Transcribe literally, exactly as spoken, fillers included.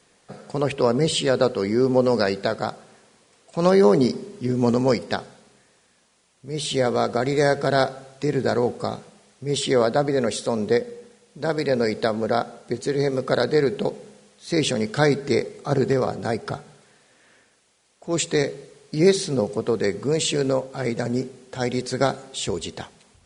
この人はメシアだという者がいたが、このように言う者もいた。メシアはガリレアから出るだろうか。メシアはダビデの子孫で、ダビデのいた村ベツレヘムから出ると聖書に書いてあるではないか。こうしてイエスのことで群衆の間に対立が生じた。